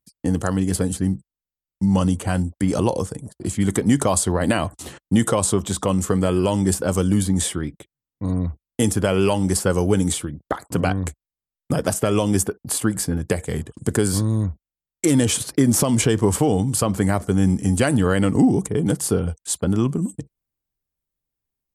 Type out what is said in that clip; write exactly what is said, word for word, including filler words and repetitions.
in the Premier League, essentially, money can beat a lot of things. If you look at Newcastle right now, Newcastle have just gone from their longest ever losing streak mm. into their longest ever winning streak, back to back. Mm. Like that's their longest streaks in a decade, because mm. in a, in some shape or form, something happened in, in January, and then, oh, okay, let's uh, spend a little bit of money.